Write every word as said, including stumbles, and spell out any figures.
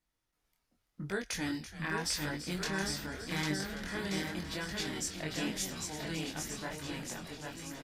Bertrand asked for interim and permanent injunctions against the holding of the referendum.